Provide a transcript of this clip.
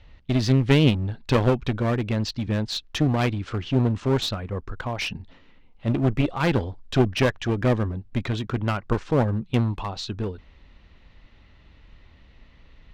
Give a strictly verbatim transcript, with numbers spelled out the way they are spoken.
It is in vain to hope to guard against events too mighty for human foresight or precaution, and it would be idle to object to a government because it could not perform impossibilities.